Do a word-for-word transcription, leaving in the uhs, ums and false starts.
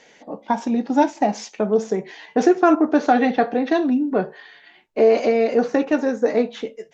facilita os acessos para você. Eu sempre falo para o pessoal, gente, aprende a língua. É, é, eu sei que às vezes a gente